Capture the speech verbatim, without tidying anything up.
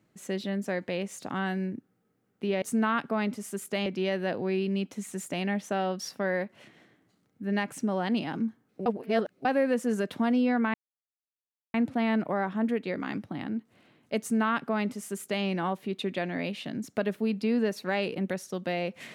decisions are based on the, it's not going to sustain the idea that we need to sustain ourselves for the next millennium. Whether this is a twenty-year mine plan or a hundred-year mine plan, it's not going to sustain all future generations. But if we do this right in Bristol Bay,